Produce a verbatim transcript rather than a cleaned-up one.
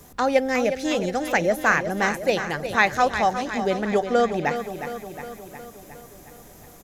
เอายังไงอะพี่อย่างนี้ต้องไสยศาสตร์แล้วแมสเสกหนังควายเข้าท้องให้อีเวนต์มันยกเลิกดีไหม